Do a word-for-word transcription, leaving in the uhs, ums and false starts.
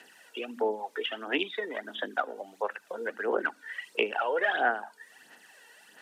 tiempo que yo no hice, ya nos sentamos como corresponde, pero bueno, eh, ahora